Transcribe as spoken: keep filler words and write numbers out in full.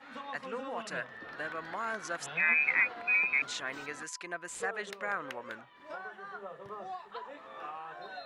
At low water, there were miles of shining as the skin of a savage brown woman.